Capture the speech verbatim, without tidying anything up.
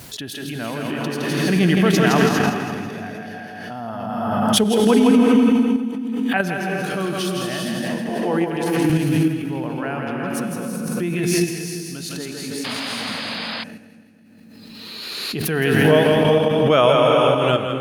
Just, you know, just, and again, your personality. Uh, so what, what do you, as a coach then, or even just leading people around you, what's the biggest mistake you see? If there is one? Well, well, I'm gonna